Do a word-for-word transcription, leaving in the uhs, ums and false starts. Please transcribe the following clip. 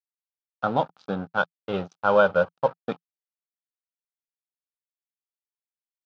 Aloxan is, however, toxic